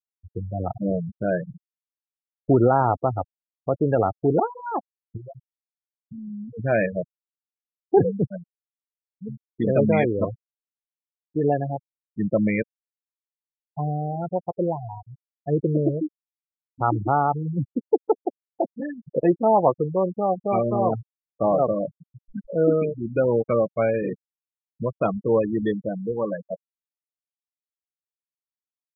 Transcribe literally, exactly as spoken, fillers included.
จินตลาเออใช่พูดลาบป่ะครับเพราะจินตลาพูดลาบอืมไม่ใช่ครับจินตเมใช่ตรเหรอครับกินอะไรนะครับจินตเมตรอ๋อเพราะเขาเป็นหลานอันนี้เป็นเนื้อทำทำไอ้ยชอบอ่ะคุณต้นชอบชเออบชอบต่อแบบต่อเออวินโดว์ต่อไปมดสามตัวยืนเรียงกันเรียกว่าอะไรครับ